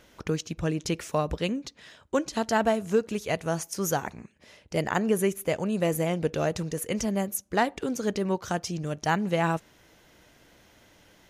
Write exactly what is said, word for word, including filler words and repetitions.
durch die Politik vorbringt und hat dabei wirklich etwas zu sagen. Denn angesichts der universellen Bedeutung des Internets bleibt unsere Demokratie nur dann wehrhaft,